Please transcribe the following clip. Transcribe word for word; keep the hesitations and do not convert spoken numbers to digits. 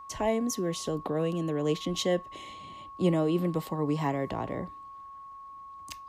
times. We were still growing in the relationship, you know, even before we had our daughter.